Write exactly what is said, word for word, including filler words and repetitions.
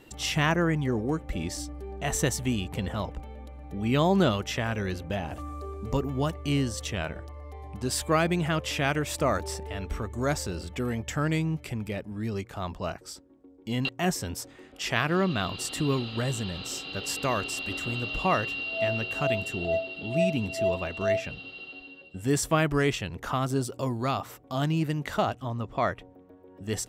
chatter in your workpiece, S S V can help. We all know chatter is bad, but what is chatter? Describing how chatter starts and progresses during turning can get really complex. In essence, chatter amounts to a resonance that starts between the part and the cutting tool, leading to a vibration. This vibration causes a rough, uneven cut on the part. This